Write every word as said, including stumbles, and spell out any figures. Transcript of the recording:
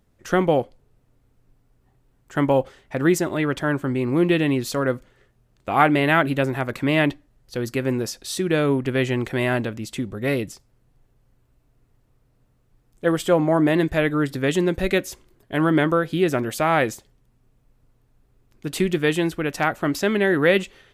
Trimble. Trimble had recently returned from being wounded, and he's sort of the odd man out. He doesn't have a command, so he's given this pseudo-division command of these two brigades. There were still more men in Pettigrew's division than Pickett's, and remember, he is undersized. The two divisions would attack from Seminary Ridge